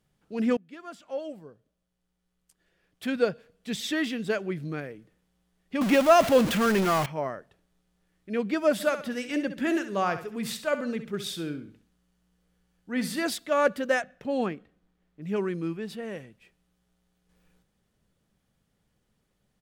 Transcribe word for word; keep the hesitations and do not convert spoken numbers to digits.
when He'll give us over to the decisions that we've made. He'll give up on turning our heart. And He'll give us up to the independent life that we've stubbornly pursued. Resist God to that point, and He'll remove His hedge.